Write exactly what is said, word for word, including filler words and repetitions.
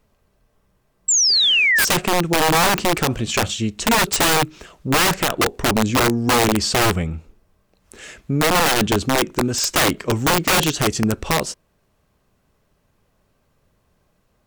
Second, when working company strategy to your team, work out what problems you're really solving. Many managers make the mistake of regurgitating the parts